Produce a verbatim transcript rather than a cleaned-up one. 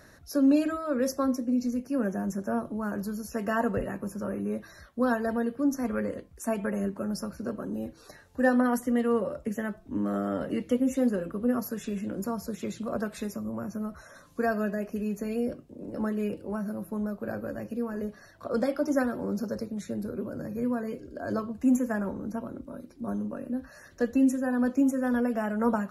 सो मेरो रेस्पोन्सिबिलिटी चाहिँ के हुन जान्छ त उहाँहरू जो जसलाई गाह्रो भइरहेको छ त अहिले उहाँहरूलाई मैले कुन साइडबाट साइडबाट हेल्प गर्न सक्छु त भन्ने कुरामा अस्ति मेरो एकजना यो टेक्निसियन्सहरूको पनि एसोसिएसन हुन्छ एसोसिएसनको अध्यक्षसँग उहाँसँग कुरा गर्दाखेरि चाहिँ मैले उहाँसँग फोनमा कुरा गर्दाखेरि उहाँले दाइ कतिजना हुनुहुन्छ त टेक्निसियन्सहरू भन्दाखेरि उहाँले लगभग तीन सयजना हुनुहुन्छ भन्नुभयो भन्नुभयो होइन तर तीन सयजनामा तीन सयजनालाई गाह्रो नभएको